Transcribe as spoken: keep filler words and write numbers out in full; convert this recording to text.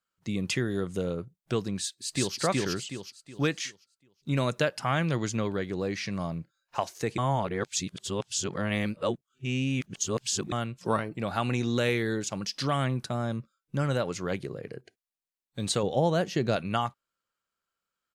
the interior of the building's steel structures, steel, steel, steel, which, steel, steel, you know, at that time there was no regulation on how thick right, you know, how many layers, how much drying time. None of that was regulated. And so all that shit got knocked.